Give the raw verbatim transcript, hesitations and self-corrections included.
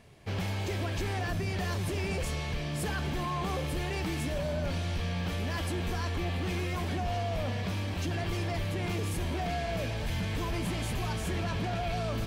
Que qualquer vie d'artiste, ça prend au téléviseur. N'as-tu pas compris encore que la liberté se perd quand les espoirs s'évaporent?